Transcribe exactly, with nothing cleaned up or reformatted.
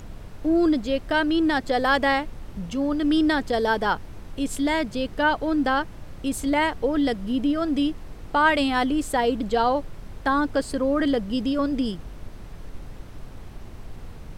हून जेह्का म्हीना चला दा ऐ जून म्हीना चला दा इसलै जेह्का होंदा इसलै ओह् लग्गी दी होंदी प्हाड़ें आह्‌ली साइड जाओ तां कसरोड़ लग्गी दी होंदी।